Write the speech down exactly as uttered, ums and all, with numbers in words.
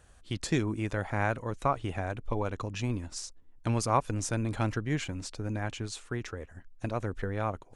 He too either had or thought he had poetical genius, and was often sending contributions to the Natchez Free Trader and other periodicals.